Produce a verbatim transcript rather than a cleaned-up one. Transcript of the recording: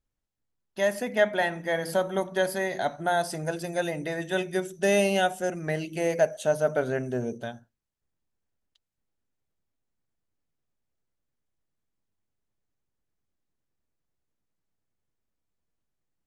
कैसे क्या प्लान करें? सब लोग जैसे अपना सिंगल सिंगल इंडिविजुअल गिफ्ट दें या फिर मिल के एक अच्छा सा प्रेजेंट दे देते हैं?